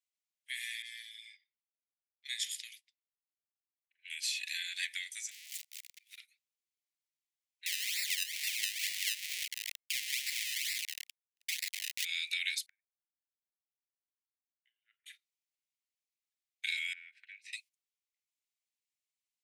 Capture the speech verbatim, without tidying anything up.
آه، ماشي اخترت. ماشي آه، لعيب ده معتزل. آه، دوري اسباني. آه، فرنسي.